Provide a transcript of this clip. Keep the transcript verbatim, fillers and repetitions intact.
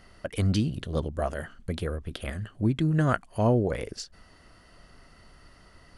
But indeed, little brother, Bagheera began, we do not always